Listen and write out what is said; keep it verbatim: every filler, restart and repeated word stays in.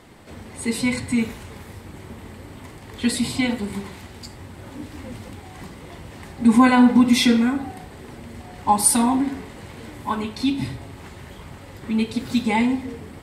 C'est fierté. Je suis fière de vous. Nous voilà au bout du chemin, ensemble, en équipe, une équipe qui gagne,